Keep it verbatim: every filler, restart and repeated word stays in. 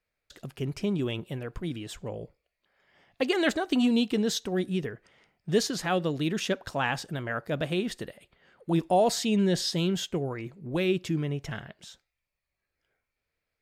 of continuing in their previous role. Again, there's nothing unique in this story either. This is how the leadership class in America behaves today. We've all seen this same story way too many times.